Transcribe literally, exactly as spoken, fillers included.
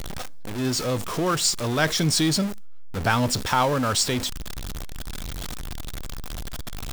It is, of course, election season. The balance of power in our state's